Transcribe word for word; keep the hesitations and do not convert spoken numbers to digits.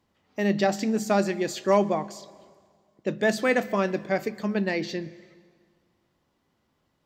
and adjusting the size of your scroll box. The best way to find the perfect combination